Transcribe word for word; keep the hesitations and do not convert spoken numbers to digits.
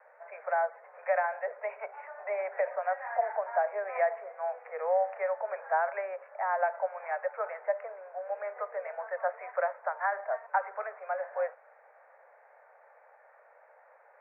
cifras grandes de, de personas con contagio de V I H. No, quiero, quiero comentarle a la comunidad de Florencia que en ningún momento tenemos esas cifras tan altas. Así por encima les puedo